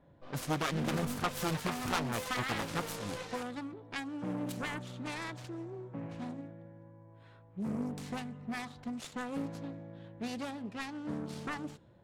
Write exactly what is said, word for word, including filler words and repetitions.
Es wurde eine Demonstration für Freiheit und Demokratie. Mut nach dem Scheitern wieder ganz von